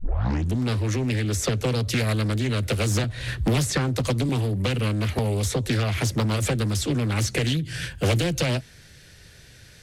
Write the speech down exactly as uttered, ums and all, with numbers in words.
ضمن هجومه للسيطرة على مدينة غزة، موسعا تقدمه برا نحو وسطها حسب ما أفاد مسؤول عسكري غداة